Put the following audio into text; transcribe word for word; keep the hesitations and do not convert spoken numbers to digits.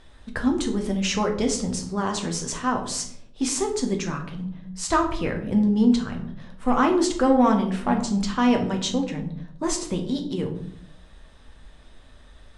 Come to within a short distance of Lazarus's house, he said to the Draken, "Stop here in the meantime, for I must go on in front and tie up my children, lest they eat you."